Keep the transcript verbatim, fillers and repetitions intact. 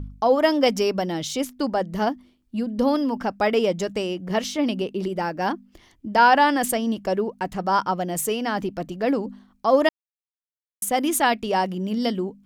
ಔರಂಗಜೇಬನ ಶಿಸ್ತುಬದ್ಧ, ಯುದ್ಧೋನ್ಮುಖ ಪಡೆಯ ಜೊತೆ ಘರ್ಷಣೆಗೆ ಇಳಿದಾಗ, ದಾರಾನ ಸೈನಿಕರು ಅಥವಾ ಅವನ ಸೇನಾಧಿಪತಿಗಳು ಔರಂಗಜೇಬನಿಗೆ ಸರಿಸಾಟಿಯಾಗಿ ನಿಲ್ಲಲು